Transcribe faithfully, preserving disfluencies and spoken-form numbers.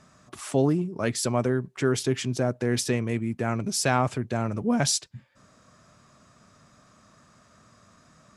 fully like some other jurisdictions out there, say maybe down in the South or down in the West.